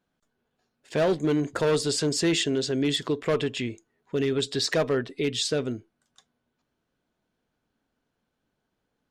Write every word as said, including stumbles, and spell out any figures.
Feldman caused a sensation as a musical prodigy when he was discovered aged seven.